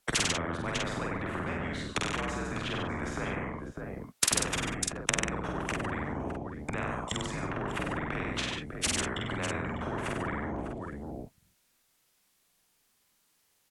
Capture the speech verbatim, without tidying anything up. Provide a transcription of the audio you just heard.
Drivers might have slightly different menus, the process is generally the same. The same. Step three, step three, the port forwarding. Now, you'll see the port forwarding page. Here, you can add a new port forwarding rule.